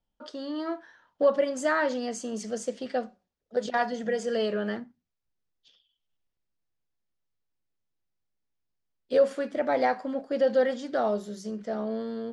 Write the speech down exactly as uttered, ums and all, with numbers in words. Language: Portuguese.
pouquinho o aprendizagem, assim, se você fica rodeado de brasileiro, né? Eu fui trabalhar como cuidadora de idosos, então